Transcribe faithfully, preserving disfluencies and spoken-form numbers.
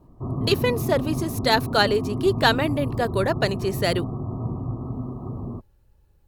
Defence services staff కాలేజీకి కమాండెంట్గా కూడా పనిచేశారు.